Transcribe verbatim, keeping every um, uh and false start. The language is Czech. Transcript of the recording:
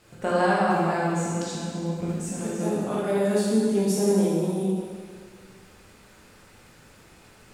Tele a reálně se začne tomu profesionalizovat. Organizační tým se mění